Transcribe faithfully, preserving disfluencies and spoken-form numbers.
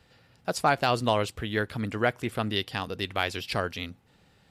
That's five thousand dollars per year coming directly from the account that the advisor is charging.